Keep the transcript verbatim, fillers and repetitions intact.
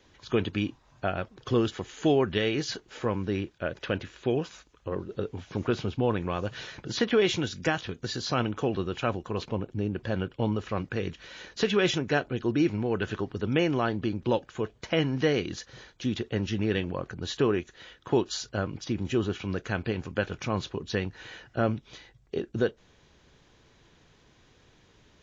It's going to be uh, closed for four days from the uh, twenty-fourth, or uh, from Christmas morning, rather. But the situation is Gatwick. This is Simon Calder, the travel correspondent in The Independent, on the front page. Situation at Gatwick will be even more difficult, with the main line being blocked for ten days due to engineering work. And the story quotes um, Stephen Joseph from the Campaign for Better Transport saying um, it, that